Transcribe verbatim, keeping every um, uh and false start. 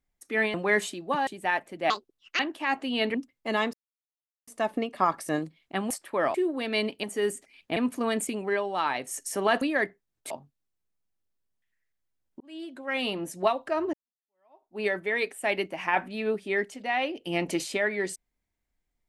experience and where she was, she's at today. I'm Kathy Anderson. And I'm Stephanie Coxon. And we twirl two women influencing real lives. So let's, we are Lee Grames, welcome. We are very excited to have you here today and to share your